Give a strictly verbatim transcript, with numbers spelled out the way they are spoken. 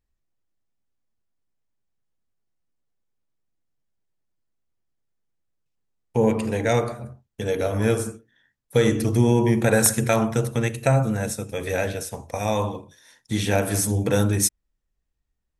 Pô, que legal, cara. Que legal mesmo. Foi, tudo me parece que tá um tanto conectado, né? Essa tua viagem a São Paulo, e já vislumbrando esse